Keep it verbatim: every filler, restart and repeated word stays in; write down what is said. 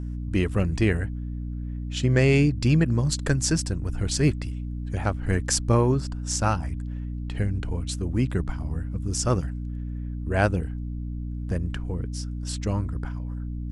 be a frontier, she may deem it most consistent with her safety to have her exposed side turned towards the weaker power of the Southern, rather than towards the stronger power.